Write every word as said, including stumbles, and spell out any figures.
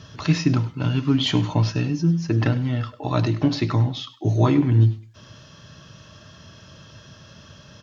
Précédant la Révolution française, cette dernière aura des conséquences au Royaume-Uni.